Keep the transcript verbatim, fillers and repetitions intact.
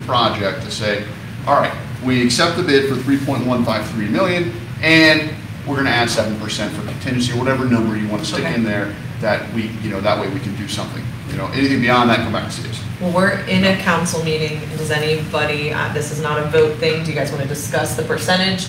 project to say, all right, we accept the bid for three point one five three million, and we're going to add seven percent for contingency, or whatever number you want to stick okay. in there. That we, you know, that way we can do something. You know, anything beyond that, come back and see us. Well, we're in a council meeting. Does anybody? Uh, this is not a vote thing. Do you guys want to discuss the percentage?